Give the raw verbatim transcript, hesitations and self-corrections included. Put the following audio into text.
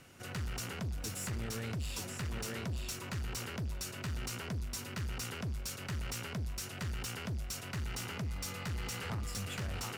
It's in your reach, it's in your reach. Concentrate.